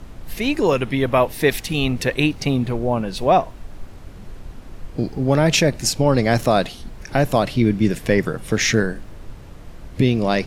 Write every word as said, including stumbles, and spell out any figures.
Fiegler to be about fifteen to eighteen to one as well. When I checked this morning, I thought he, I thought he would be the favorite for sure, being like